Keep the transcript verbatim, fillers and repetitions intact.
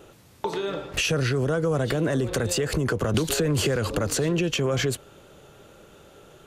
Шаржевра говораган электротехника продукция херах проценте чеваши